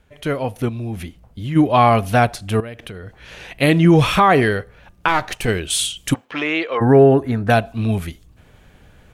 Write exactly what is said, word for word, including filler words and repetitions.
director of the movie. You are that director, and you hire actors to play a role in that movie.